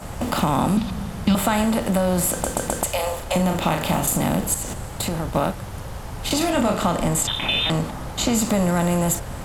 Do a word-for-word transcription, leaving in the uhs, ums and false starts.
calm. You'll find those in, in the podcast notes to her book. She's written a book called Instinct, and she's been running this